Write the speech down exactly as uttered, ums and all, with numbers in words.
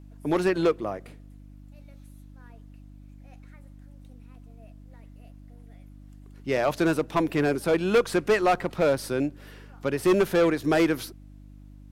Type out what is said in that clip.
And what does it look like? It looks like it has a pumpkin head and it like it goes like. Yeah, often has a pumpkin head. So it looks a bit like a person, but it's in the field. It's made of